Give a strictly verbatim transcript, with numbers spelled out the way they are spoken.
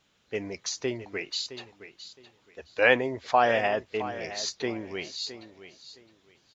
been extinguished. The burning fire had been extinguished.